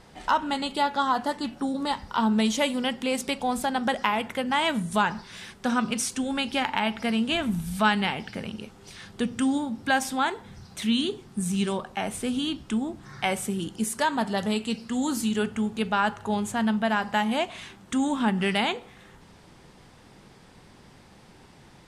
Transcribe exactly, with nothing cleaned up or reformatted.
अब मैंने क्या कहा था कि टू में हमेशा यूनिट प्लेस पे कौन सा नंबर ऐड करना है, वन। तो हम इस टू में क्या ऐड करेंगे, वन ऐड करेंगे। तो two plus one three, zero, ऐसे ही टू, ऐसे ही। इसका मतलब है कि टू ज़ीरो टू के बाद कौन सा नंबर आता है, टू हंड्रेड एंड